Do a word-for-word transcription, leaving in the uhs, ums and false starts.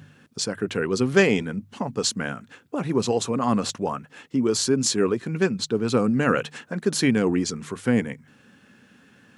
The secretary was a vain and pompous man, but he was also an honest one. He was sincerely convinced of his own merit, and could see no reason for feigning.